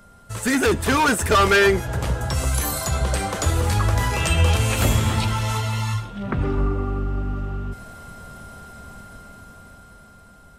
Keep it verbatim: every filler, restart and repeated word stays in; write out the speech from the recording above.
Season two is coming!